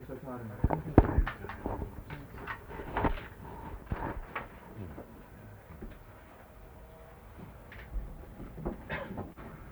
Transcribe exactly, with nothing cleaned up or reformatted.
설탕하는